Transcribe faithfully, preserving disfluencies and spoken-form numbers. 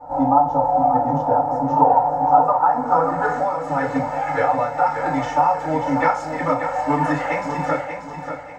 Die Mannschaft ging mit dem stärksten Sturm. Also eindeutige Vorzeichen. Wer aber dachte, die scharfroten Gastgeber würden sich ängstlich verängstigen,